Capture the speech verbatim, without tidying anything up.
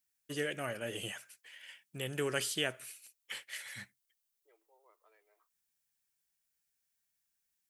เยอะ ๆ หน่อย อะไรอย่างเงี้ย เน้นดูแล้วเครียด อย่างพวกแบบอะไรนะ